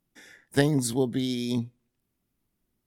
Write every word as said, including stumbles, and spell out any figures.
things will be